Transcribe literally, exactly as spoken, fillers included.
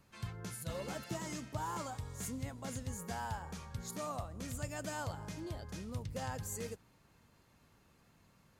Золоткой упала с неба звезда. Что, не загадала? Нет. Ну как всегда.